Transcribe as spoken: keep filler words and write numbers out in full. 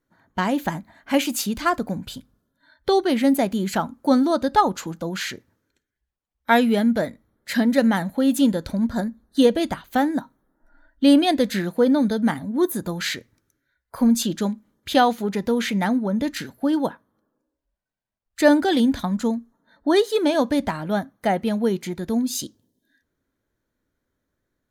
白矾还是其他的贡品，都被扔在地上，滚落的到处都是。而原本盛着满灰烬的铜盆也被打翻了，里面的纸灰弄得满屋子都是，空气中漂浮着都是难闻的纸灰味。整个灵堂中唯一没有被打乱改变位置的东西，